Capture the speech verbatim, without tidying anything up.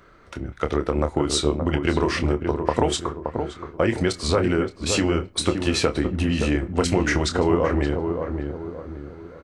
которые там находятся, были переброшены под Покровск, а их место заняли силы сто пятидесятой дивизии восьмой общевойсковой армии.